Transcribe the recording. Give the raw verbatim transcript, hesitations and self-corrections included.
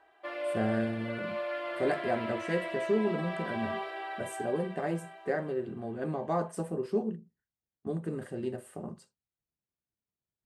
ف فلأ يعني لو شايف كشغل ممكن ألمانيا، بس لو أنت عايز تعمل الموضوعين مع بعض سفر وشغل ممكن نخلينا في فرنسا.